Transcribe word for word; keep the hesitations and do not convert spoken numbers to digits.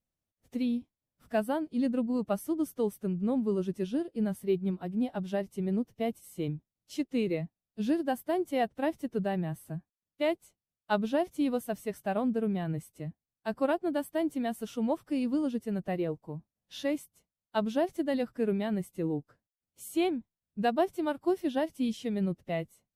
три. В казан или другую посуду с толстым дном выложите жир и на среднем огне обжарьте минут пять-семь. четыре. Жир достаньте и отправьте туда мясо. пять. Обжарьте его со всех сторон до румяности. Аккуратно достаньте мясо шумовкой и выложите на тарелку. шесть. Обжарьте до легкой румяности лук. семь. Добавьте морковь и жарьте еще минут пять.